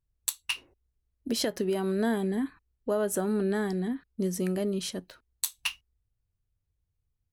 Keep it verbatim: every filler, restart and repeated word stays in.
bishatu bya munaana wabazamu munaana nizinga n'ishatu.